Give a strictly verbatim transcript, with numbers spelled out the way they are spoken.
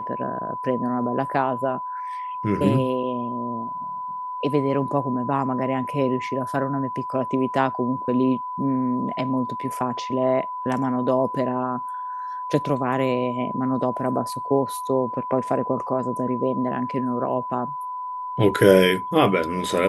per prendere una bella casa mm-hmm. e, e vedere un po' come va, magari anche riuscire a fare una mia piccola attività. Comunque lì mh, è molto più facile la manodopera, cioè trovare manodopera a basso costo per poi fare qualcosa da rivendere anche in Europa. Ok, vabbè, non sarebbe